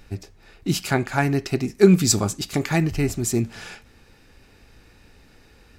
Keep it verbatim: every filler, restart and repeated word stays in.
Ich kann keine Teddys, irgendwie sowas, ich kann keine Teddys mehr sehen.